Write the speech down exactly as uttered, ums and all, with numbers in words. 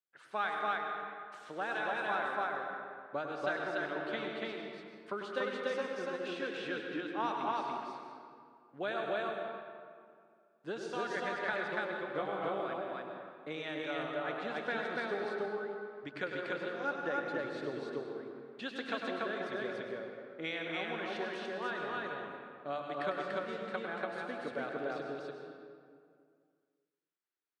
Fire, fire, flat out fire, fire, by the Sacramento Kings. First stage, something that should just, just obvious. Well, well, this saga has kind of, kind of gone on, and uh, I just found the story because because it updated the story just a couple of days ago, and I want to share some line on it uh, because because it didn't come out and speak about this.